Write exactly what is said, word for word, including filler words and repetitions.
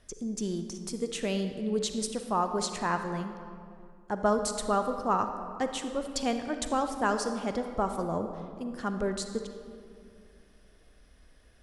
indeed to the train in which Mister Fogg was traveling. About twelve o'clock, a troop of ten or twelve thousand head of buffalo encumbered the